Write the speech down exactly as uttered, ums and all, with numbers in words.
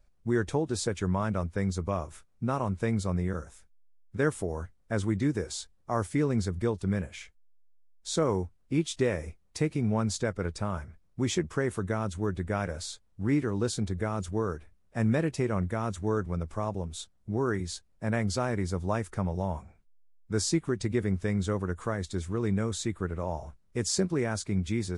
We are told to set your mind on things above, not on things on the earth. Therefore, as we do this, our feelings of guilt diminish. So, each day, taking one step at a time, we should pray for God's Word to guide us, read or listen to God's Word, and meditate on God's Word when the problems, worries, and anxieties of life come along. The secret to giving things over to Christ is really no secret at all. It's simply asking Jesus